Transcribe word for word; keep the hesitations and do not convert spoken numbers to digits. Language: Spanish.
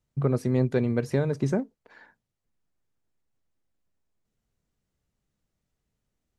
Conocimiento en inversiones, quizá.